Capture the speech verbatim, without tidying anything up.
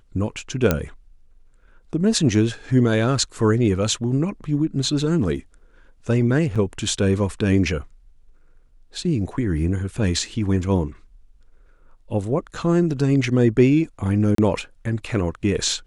Not today. The messengers who may ask for any of us will not be witnesses only. They may help to stave off danger. Seeing query in her face, he went on. Of what kind the danger may be, I know not and cannot guess.